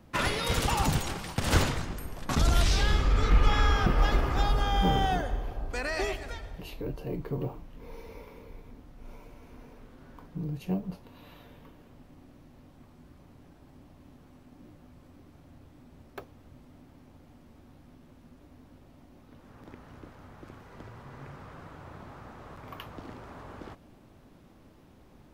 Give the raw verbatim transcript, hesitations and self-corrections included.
Just go take cover. Another chance.